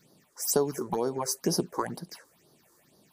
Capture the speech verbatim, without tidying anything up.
So the boy was disappointed.